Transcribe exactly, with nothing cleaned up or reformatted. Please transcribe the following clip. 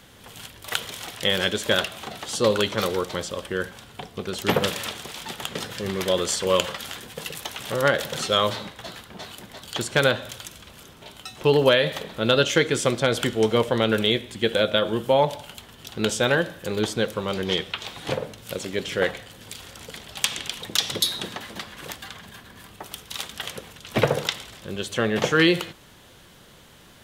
And I just gotta slowly kind of work myself here with this root hook. Remove all this soil. Alright, so just kind of pull away. Another trick is sometimes people will go from underneath to get that, that root ball in the center and loosen it from underneath. That's a good trick. And just turn your tree.